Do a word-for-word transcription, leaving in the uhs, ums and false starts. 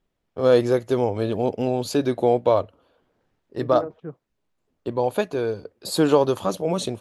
Ouais, exactement, mais on, on sait de quoi on parle. Et bah, Bien sûr. et bah en fait, euh, ce genre de phrase, pour moi, c'est une